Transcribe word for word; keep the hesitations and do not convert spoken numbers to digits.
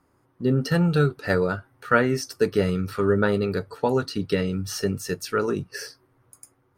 Nintendo Power praised the game for remaining a quality game since its release.